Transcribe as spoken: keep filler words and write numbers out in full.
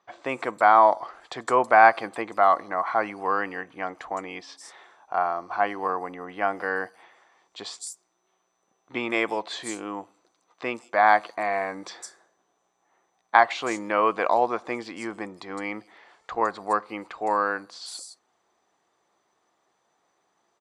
think about, to go back and think about, you know, how you were in your young twenties, um, how you were when you were younger, just being able to think back and actually know that all the things that you've been doing towards working towards